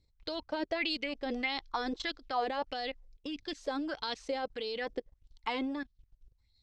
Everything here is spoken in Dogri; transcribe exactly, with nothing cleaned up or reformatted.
धोखाधड़ी दे कन्नै आंशक तौरा पर इक संघ आसेआ प्रेरत ऐन्न.